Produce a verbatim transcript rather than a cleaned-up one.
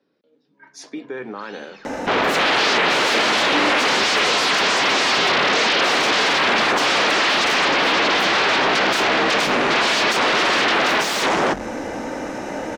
Speedbird Minor.